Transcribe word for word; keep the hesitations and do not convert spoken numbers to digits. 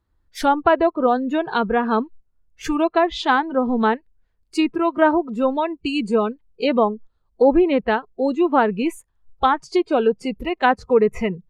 সম্পাদক রঞ্জন আব্রাহাম, সুরকার শান রহমান, চিত্রগ্রাহক জোমন টি জন এবং অভিনেতা অজু ভার্গিস পাঁচটি চলচ্চিত্রে কাজ করেছেন।